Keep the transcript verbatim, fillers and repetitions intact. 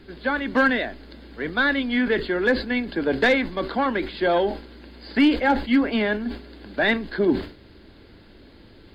This is Johnny Burnett, reminding you that you're listening to the Dave McCormick Show, C F U N, Vancouver.